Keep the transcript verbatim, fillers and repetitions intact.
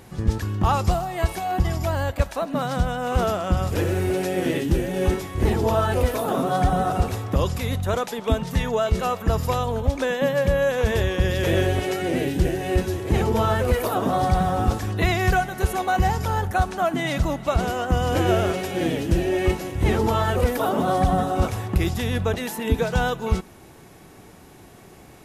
Aboya soni wakafama Hey wakafama Toki charapi banti wakafla faume Hey wakafama Nironu tisomale malkam no ligupa Hey wakafama Kiji badi sigaragu